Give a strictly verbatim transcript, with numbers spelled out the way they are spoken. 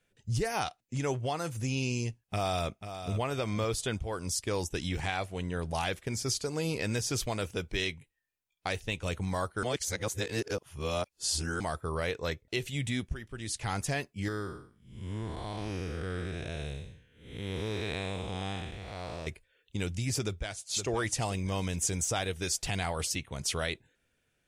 Yeah. You know, one of the uh, uh, one of the most important skills that you have when you're live consistently, and this is one of the big, I think, like marker, marker, right? Like if you do pre-produced content, you're like, you know, these are the best storytelling moments inside of this ten hour sequence, right?